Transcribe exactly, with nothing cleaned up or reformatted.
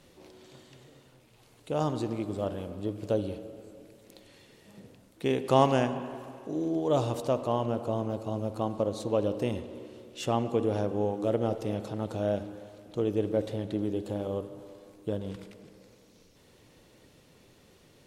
क्या हम ज़िंदगी गुजार रहे हैं, मुझे बताइए। कि काम है, पूरा हफ्ता काम है काम है काम है काम पर सुबह जाते हैं, शाम को जो है वो घर में आते हैं, खाना खाया, थोड़ी देर बैठे हैं, टीवी देखा है, और यानी